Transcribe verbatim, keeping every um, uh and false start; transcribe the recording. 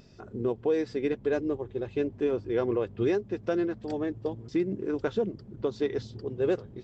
no puede seguir esperando porque la gente, digamos, los estudiantes están en estos momentos sin educación. Entonces es un deber.